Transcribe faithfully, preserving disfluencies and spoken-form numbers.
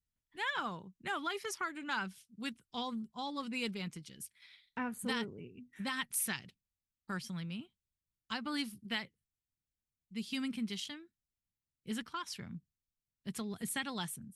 No, no, life is hard enough with all, all of the advantages. Absolutely. That, that said, personally me, I believe that the human condition is a classroom. It's a, a set of lessons.